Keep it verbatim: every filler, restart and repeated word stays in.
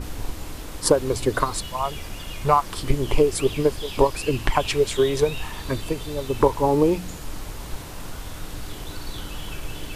said Mister Casaubon, not keeping pace with Mister Brooks' impetuous reason and thinking of the book only.